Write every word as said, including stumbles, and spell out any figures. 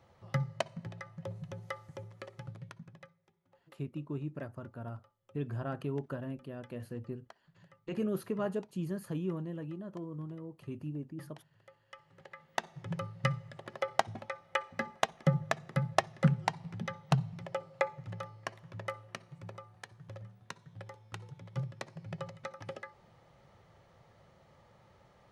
खेती को ही प्रेफर करा। फिर घर आके वो करें क्या कैसे फिर, लेकिन उसके बाद जब चीज़ें सही होने लगी ना तो उन्होंने वो खेती वेती सब।